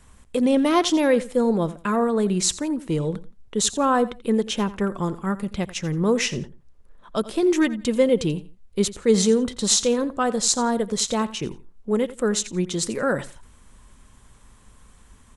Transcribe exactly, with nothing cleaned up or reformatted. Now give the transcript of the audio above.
In the imaginary film of Our Lady Springfield, described in the chapter on Architecture in Motion, a kindred divinity is presumed to stand by the side of the statue when it first reaches the earth.